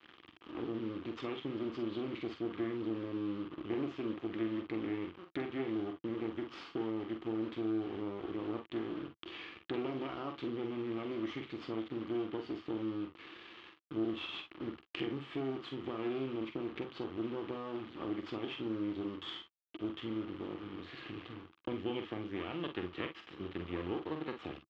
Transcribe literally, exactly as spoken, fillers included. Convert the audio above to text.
Die Zeichnungen sind sowieso nicht das Problem, sondern wenn es ein Problem gibt, dann eher der Dialog, ne, der Witz, die Pointe oder, oder überhaupt der, der lange Atem, wenn man eine lange Geschichte zeichnen will, das ist dann, wo ich mit kämpfe zuweilen, manchmal klappt es auch wunderbar, aber die Zeichnungen sind Routine geworden, das ist nicht toll. Und womit fangen Sie an? Mit dem Text, mit dem Dialog oder mit der Zeichnung?